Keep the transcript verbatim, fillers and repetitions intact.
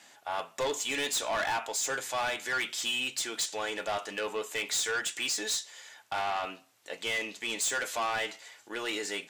Uh, both units are Apple certified, very key to explain about the NovoThink Surge pieces. Um, again, being certified really is a